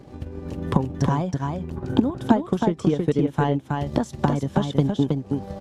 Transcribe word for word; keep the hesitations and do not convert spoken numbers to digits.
Punkt drei. Notfallkuscheltier für den Fall, dass beide verschwinden.